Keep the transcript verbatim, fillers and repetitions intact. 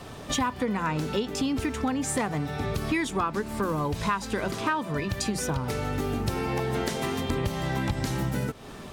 Chapter nine, eighteen through twenty-seven. Here's Robert Furrow, pastor of Calvary, Tucson.